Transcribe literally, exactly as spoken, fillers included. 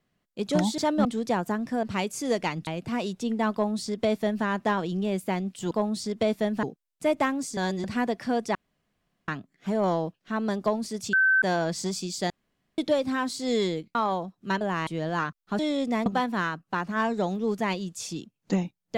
也就是下面主角张克排斥的感觉，他一进到公司被分发到营业三组，公司被分发，在当时呢，他的科长还有他们公司其他的实习生是对他是要蛮不来觉啦，好像是难有办法把他融入在一起。对